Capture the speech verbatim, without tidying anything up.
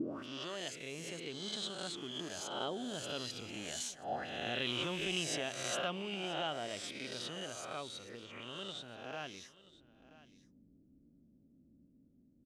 Basado en las creencias de muchas otras culturas, aún hasta nuestros días. La religión fenicia está muy ligada a la explicación de las causas de los fenómenos naturales.